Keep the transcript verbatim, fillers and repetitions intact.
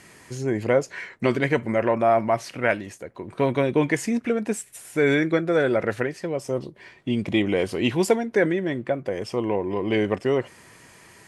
ese disfraz, no tienes que ponerlo nada más realista. Con, con- con- con que simplemente se den cuenta de la referencia va a ser increíble eso. Y justamente a mí me encanta eso, lo, lo, lo divertido